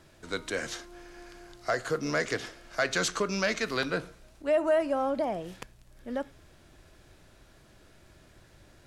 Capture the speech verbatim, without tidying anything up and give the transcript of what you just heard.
The death. I couldn't make it. I just couldn't make it, Linda. Where were you all day? You look